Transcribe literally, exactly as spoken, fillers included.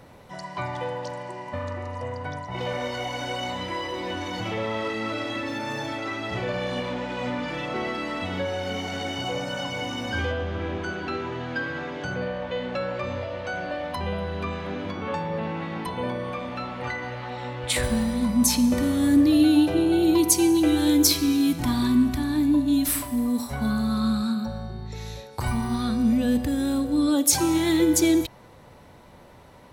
纯情的你已经远去，淡淡一幅画，狂热的我渐渐